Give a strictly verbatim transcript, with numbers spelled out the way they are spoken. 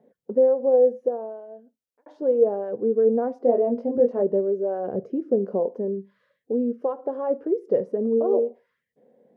There was, uh, actually, uh, we were in Narstead and Timbertide, there was a, a tiefling cult, and we fought the high priestess, and we... Oh.